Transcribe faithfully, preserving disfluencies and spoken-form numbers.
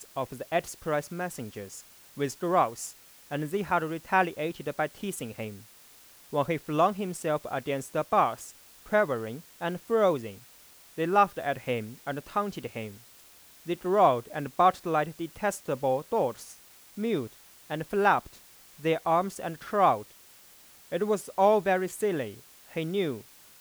of the Express messengers with Strauss, and they had retaliated by teasing him, when he flung himself against the bars, quivering and frozen. They laughed at him and taunted him. They growled and barked like detestable dogs, mewed and flapped their arms and trowed. It was all very silly, he knew,